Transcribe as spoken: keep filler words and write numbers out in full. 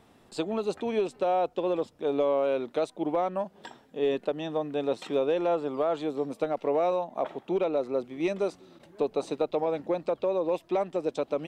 Según los estudios está todo los, lo, el casco urbano, eh, también donde las ciudadelas, el barrio, donde están aprobados, a futuro las, las viviendas, todo, se está tomado en cuenta todo, dos plantas de tratamiento.